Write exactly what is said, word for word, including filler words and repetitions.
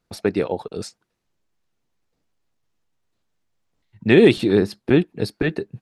was bei dir auch ist. Nö, ich, äh, das Bild, das Bild,